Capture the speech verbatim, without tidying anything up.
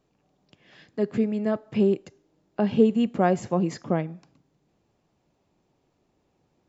the criminal paid a heavy price for his crime